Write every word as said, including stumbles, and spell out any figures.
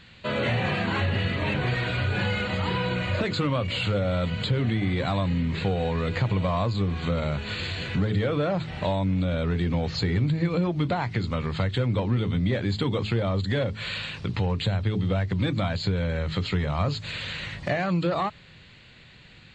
Thanks very much, uh, Tony Allen, for a couple of hours of uh, radio there on uh, Radio North Sea. And he'll, he'll be back, as a matter of fact. You haven't got rid of him yet. He's still got three hours to go. The poor chap, he'll be back at midnight uh, for three hours. And... Uh, I